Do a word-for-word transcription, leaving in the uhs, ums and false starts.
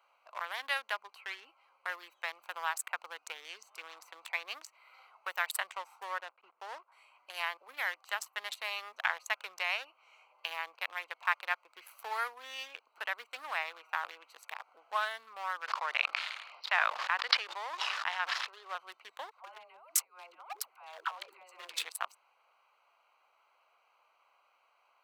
Orlando DoubleTree, where we've been for the last couple of days doing some trainings with our Central Florida people. And we are just finishing our second day and getting ready to pack it up. But before we put everything away, we thought we would just get one more recording. So, at the table, I have three lovely people. I know, I don't, but I'll introduce yourselves.